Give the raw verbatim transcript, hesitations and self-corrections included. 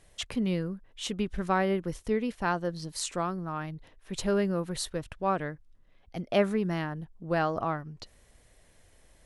Each canoe should be provided with thirty fathoms of strong line for towing over swift water, and every man well armed.